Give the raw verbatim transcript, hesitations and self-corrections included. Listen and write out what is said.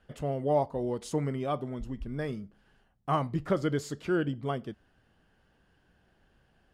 Antoine Walker or so many other ones we can name, um, because of this security blanket.